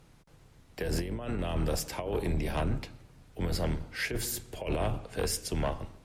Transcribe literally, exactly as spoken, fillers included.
Der Seemann nahm das Tau in die Hand, um es am Schiffspoller festzumachen.